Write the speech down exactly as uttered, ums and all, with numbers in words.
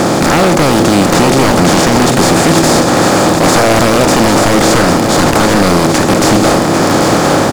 der i de kirkelige organisationer specifikt, og så er der også nogle folk, som, som kommer med kritik.